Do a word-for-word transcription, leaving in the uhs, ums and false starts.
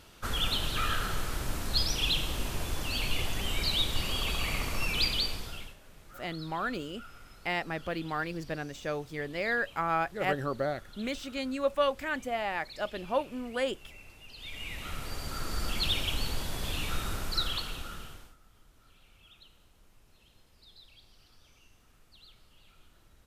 And Marnie, at my buddy Marnie, who's been on the show here and there. Uh, you gotta bring her back. Michigan U F O Contact up in Houghton Lake.